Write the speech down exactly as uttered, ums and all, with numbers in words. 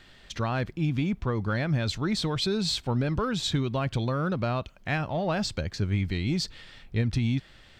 Drive E V program has resources for members who would like to learn about all aspects of E Vs. M T E